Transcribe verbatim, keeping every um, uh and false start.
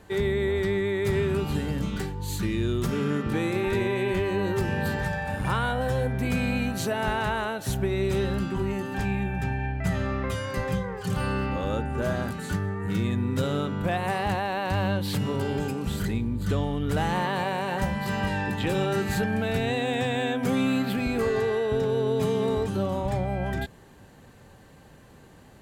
Bells and silver bells, holidays I spend with you, but that's in the past. Most things don't last, just the memories we hold on.